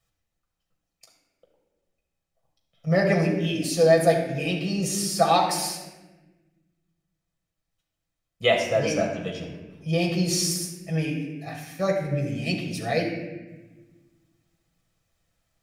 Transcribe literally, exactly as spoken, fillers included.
American League East. So that's like Yankees, Sox. Yes, that is that division. Yankees. I mean, I feel like it would be the Yankees, right?